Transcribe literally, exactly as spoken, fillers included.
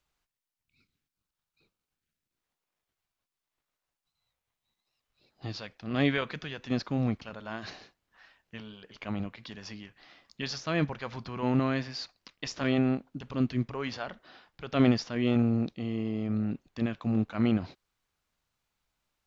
Exacto. No, y veo que tú ya tienes como muy clara la, el, el camino que quieres seguir. Y eso está bien porque a futuro uno a veces está bien de pronto improvisar, pero también está bien em, tener como un camino.